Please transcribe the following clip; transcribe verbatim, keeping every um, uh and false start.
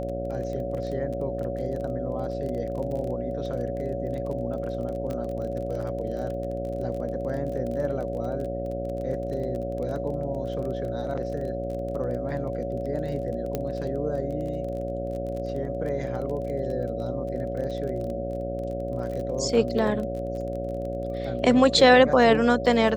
al cien por ciento, creo que ella también lo hace y es como bonito saber que tienes como una persona con la cual te puedas apoyar, la cual te pueda entender, la cual este, pueda como solucionar a veces problemas en los que tú tienes y tener como esa ayuda ahí siempre es algo que de verdad no tiene precio y más que todo Sí, también, claro. Es también muy que chévere tengas poder tú. uno tener